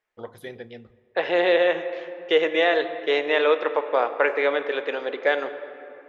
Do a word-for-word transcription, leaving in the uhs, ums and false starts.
por lo que estoy entendiendo. Qué genial, qué genial, otro papá, prácticamente latinoamericano.